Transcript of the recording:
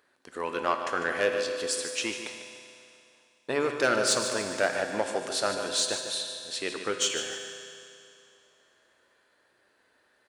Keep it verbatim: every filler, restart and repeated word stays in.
The girl did not turn her head as he kissed her cheek. Then he looked down at something that had muffled the sound of his steps as he had approached her.